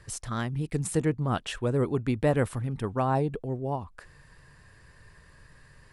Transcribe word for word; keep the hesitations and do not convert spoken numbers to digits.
This time he considered much whether it would be better for him to ride or walk.